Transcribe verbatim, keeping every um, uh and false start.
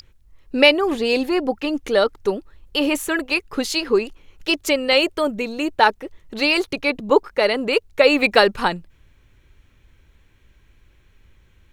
ਮੈਨੂੰ railway booking clerk ਤੋਂ ਇਹ ਸੁਣ ਕੇ ਖੁਸ਼ੀ ਹੋਈ ਕੀ ਚੇਨੱਈ ਤੋਂ ਦਿੱਲੀ ਤੱਕ ਰੇਲ ਟਿਕਟ ਬੁੱਕ ਕਰਨ ਦੇ ਕਈ ਵਿਕਲਪ ਹਨ।